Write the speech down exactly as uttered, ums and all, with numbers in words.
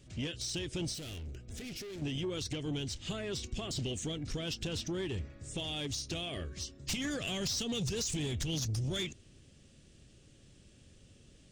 yet safe and sound, featuring the U S government's highest possible front crash test rating, five stars. Here are some of this vehicle's great